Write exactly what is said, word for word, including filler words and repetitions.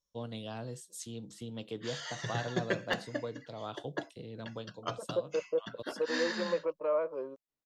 Bonegales, si, si me quería estafar, la verdad es un buen trabajo porque era un buen conversador. No lo sé. Pero yo hice un mejor trabajo.